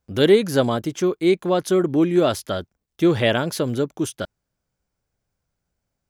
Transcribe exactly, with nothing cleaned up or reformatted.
दरेक जमातीच्यो एक वा चड बोलयो आसतात, त्यो हेरांक समजप कुस्तार.